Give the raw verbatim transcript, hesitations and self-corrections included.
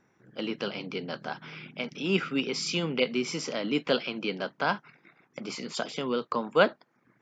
a little endian data. And if we assume that this is a little endian data, this instruction will convert